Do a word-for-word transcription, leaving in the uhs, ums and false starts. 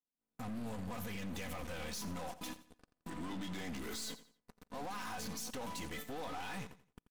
A more worthy endeavor there is not. It will be dangerous. Well, that hasn't stopped you before, eh?